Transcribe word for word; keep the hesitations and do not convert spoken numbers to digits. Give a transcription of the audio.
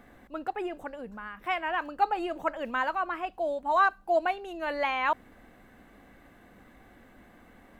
มึงก็ไปยืมคนอื่นมาแค่นั้นแหละมึงก็ไปยืมคนอื่นมาแล้วก็มาให้กูเพราะว่ากูไม่มีเงินแล้ว